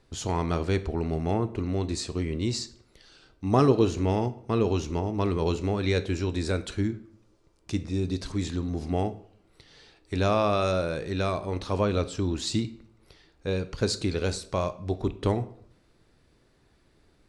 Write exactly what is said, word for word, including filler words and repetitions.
sont à merveille pour le moment, tout le monde se réunit. Malheureusement, malheureusement, malheureusement, il y a toujours des intrus qui détruisent le mouvement. Et là, et là on travaille là-dessus aussi. Euh, presque il ne reste pas beaucoup de temps.